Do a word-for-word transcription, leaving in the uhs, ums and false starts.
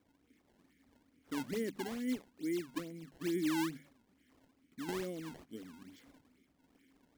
So here today we've gone to Leon Springs.